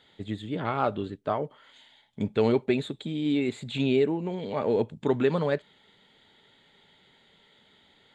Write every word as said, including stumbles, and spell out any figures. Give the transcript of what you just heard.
desviados e tal. Então eu penso que esse dinheiro não, o problema não é